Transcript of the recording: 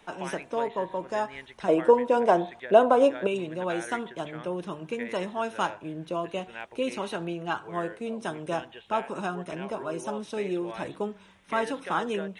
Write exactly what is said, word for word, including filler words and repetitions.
二十多個國家提供將近兩百億美元嘅衛生、人道同經濟開發援助嘅基礎上面額外捐贈嘅，包括向緊急衛生需要提供快速反應